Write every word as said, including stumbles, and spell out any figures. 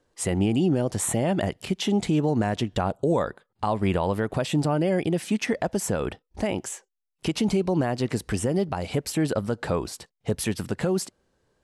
Send me an email to sam at kitchen table magic dot org. I'll read all of your questions on air in a future episode. Thanks. Kitchen Table Magic is presented by Hipsters of the Coast. Hipsters of the Coast